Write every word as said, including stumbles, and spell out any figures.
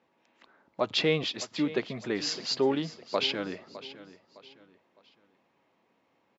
But change is still taking place, slowly but surely.